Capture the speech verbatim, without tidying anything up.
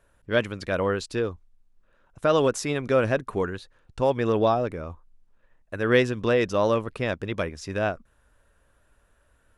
Your regiment's got orders, too. A fellow what seen him go to headquarters told me a little while ago. And they're raising blades all over camp. Anybody can see that.